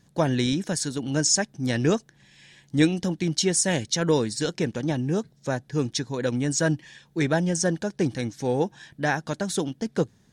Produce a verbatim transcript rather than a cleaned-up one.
quản lý và sử dụng ngân sách nhà nước. Những thông tin chia sẻ, trao đổi giữa Kiểm toán Nhà nước và Thường trực Hội đồng Nhân dân, Ủy ban Nhân dân các tỉnh, thành phố đã có tác dụng tích cực